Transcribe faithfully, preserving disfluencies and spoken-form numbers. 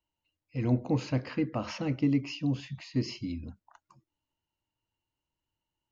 Elles l'ont consacré par cinq élections successives.